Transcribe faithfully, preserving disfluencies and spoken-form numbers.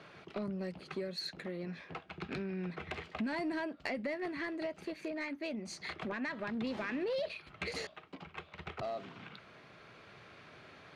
on like your screen. Mm, nine hundred, seven hundred fifty-nine wins. Wanna one v one me? Um.